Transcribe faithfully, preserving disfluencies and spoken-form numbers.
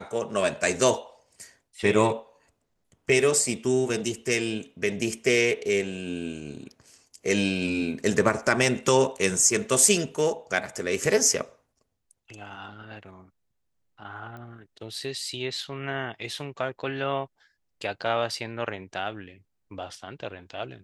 noventa y dos. Sí. Pero, pero si tú vendiste el, vendiste el, el, el departamento en ciento cinco, ganaste la diferencia. Claro. Ah, entonces sí es una, es un cálculo que acaba siendo rentable, bastante rentable.